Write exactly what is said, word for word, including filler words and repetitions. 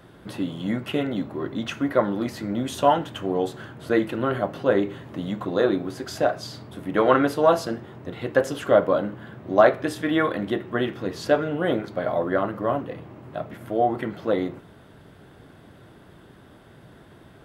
To Uken Uke. Each week I'm releasing new song tutorials so that you can learn how to play the ukulele with success. So if you don't want to miss a lesson, then hit that subscribe button, like this video, and get ready to play Seven Rings by Ariana Grande. Now before we can play